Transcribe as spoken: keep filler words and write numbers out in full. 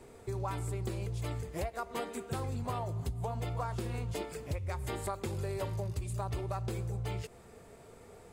Eu a semente, rega, planta então, irmão, vamos com a gente. Rega a força do leão, conquistador da tribo que